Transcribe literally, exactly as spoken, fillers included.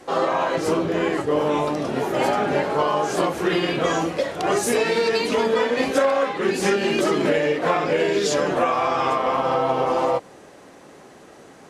Rise and be gone, defend the cause of freedom, proceeding to win integrity to make our nation proud.